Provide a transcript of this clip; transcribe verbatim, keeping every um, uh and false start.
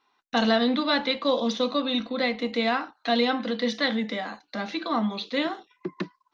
Parlamentu bateko osoko bilkura etetea, kalean protesta egitea, trafikoa moztea?